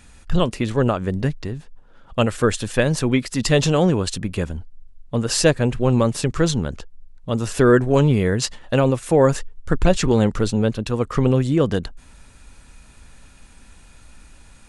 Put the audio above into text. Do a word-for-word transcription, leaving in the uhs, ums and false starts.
Penalties were not vindictive. On a first offense, a week's detention only was to be given. On the second, one month's imprisonment. On the third, one year's, and on the fourth, perpetual imprisonment until the criminal yielded.